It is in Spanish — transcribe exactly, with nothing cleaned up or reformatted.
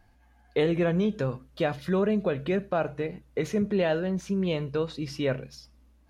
El granito, que aflora en cualquier parte, es empleado en cimientos y cierres.